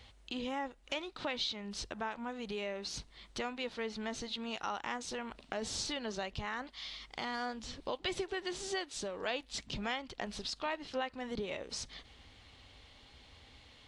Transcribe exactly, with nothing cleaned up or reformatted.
you have any questions about my videos, don't be afraid to message me. I'll answer them as soon as I can. And, well, basically this is it. So rate, comment, and subscribe if you like my videos.